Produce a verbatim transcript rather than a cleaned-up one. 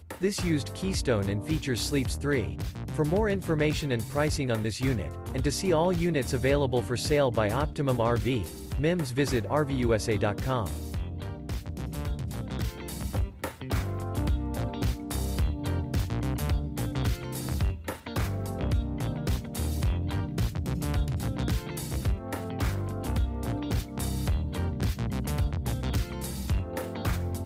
This used Keystone and features Sleeps three. For more information and pricing on this unit, and to see all units available for sale by Optimum R V, Mims, visit R V U S A dot com.